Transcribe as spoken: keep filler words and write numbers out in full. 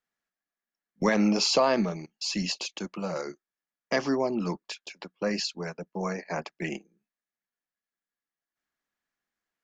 When the simum ceased to blow, everyone looked to the place where the boy had been.